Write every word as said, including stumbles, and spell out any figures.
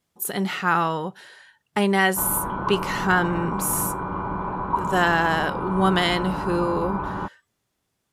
and how Inez becomes the woman who